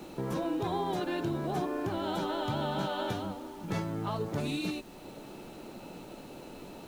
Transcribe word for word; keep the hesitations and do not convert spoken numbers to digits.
rumore do boca,